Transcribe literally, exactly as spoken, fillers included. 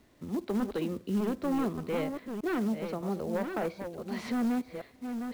もっともっと い, いると思うので、ね、のこさんまだお若いし、私はね